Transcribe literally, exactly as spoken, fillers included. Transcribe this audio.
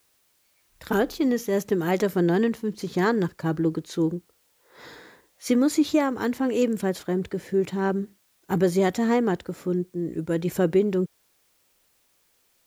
Trautchen ist erst im Alter von neunundfünfzig Jahren nach Kablo gezogen. Sie muss sich hier am Anfang ebenfalls fremd gefühlt haben, aber sie hatte Heimat gefunden über die Verbindung